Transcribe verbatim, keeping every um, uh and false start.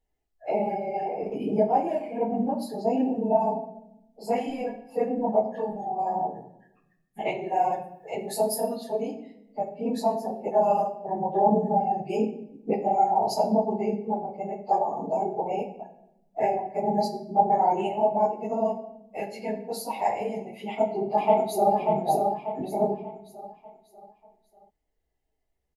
آه، يغير من نفسه زي ال- زي فيلم برضه آه، ال- المسلسل سوري. كان في مسلسل كده في رمضان آه، جه بتاع سلمى أبو ضيف لما كانت طالعة عندها البنات. آه، كان الناس بتتنمر عليها. وبعد كده آه، دي كانت قصة حقيقية إن في حد انتحر بسبب بسبب بسبب بسبب